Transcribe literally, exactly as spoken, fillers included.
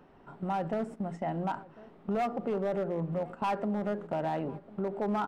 માં દસ સ્મશાનમાં block paver રોડનું ખાતમુહૂર્ત કરાયું। લોકોમાં